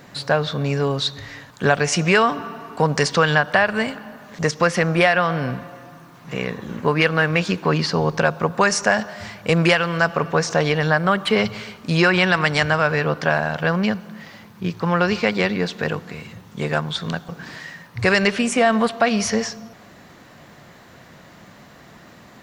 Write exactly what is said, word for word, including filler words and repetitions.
Estados Unidos la recibió, contestó en la tarde, después enviaron, el gobierno de México hizo otra propuesta, enviaron una propuesta ayer en la noche y hoy en la mañana va a haber otra reunión. Y como lo dije ayer, yo espero que llegamos a una cosa que beneficie a ambos países.